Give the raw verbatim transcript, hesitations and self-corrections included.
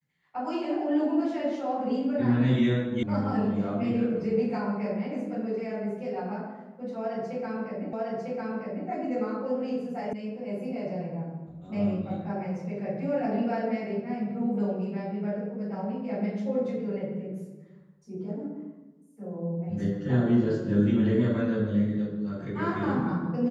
अब वही है ना, उन लोगों का शायद शौक रील कि बनाना मैंने है। ये ये अनुभव किया, आप भी नहीं, करते मुझे थे? भी काम करना है, इस पर मुझे अब इसके अलावा कुछ और अच्छे काम करने और अच्छे काम करने ताकि दिमाग को थोड़ी एक्सरसाइज़, नहीं तो ऐसे ही रह जाएगा। नहीं, हाँ, नहीं, ठीक पक्का है। मैं इस पे करती हूँ और अगली बार मैं देखना इम्प्रूव्ड होंगी, मैं अगली बार तुमको बताऊँगी कि अब मैं छोड़ चुकी हूँ नेटफ्लिक्स, ठीक है ना? तो मैं इस पे देखते हैं काम अभी जस्ट करूँगी। जल्दी मिलेंगे अपन, जब मिलेंगे जब अ, क्रिकेट हाँ, हाँ, खेलेंगे। हाँ, तो